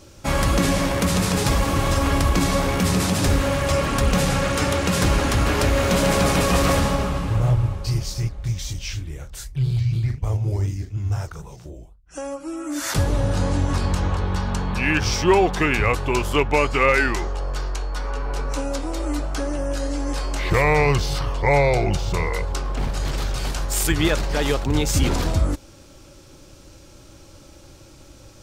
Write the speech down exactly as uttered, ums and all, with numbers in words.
Десять тысяч лет лили помои на голову. Не щелкай, а то забодаю. Час хаоса. Свет дает мне силу.